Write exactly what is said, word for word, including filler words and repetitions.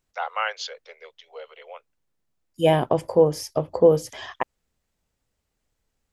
that mindset, then they'll do whatever they want. Yeah, of course, of course.